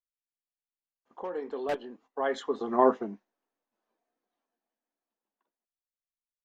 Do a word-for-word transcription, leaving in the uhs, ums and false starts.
According to legend, Brice was an orphan.